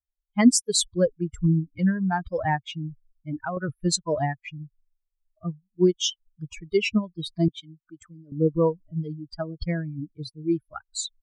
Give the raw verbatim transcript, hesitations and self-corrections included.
Hence the split between inner mental action and outer physical action, of which the traditional distinction between the liberal and the utilitarian is the reflex.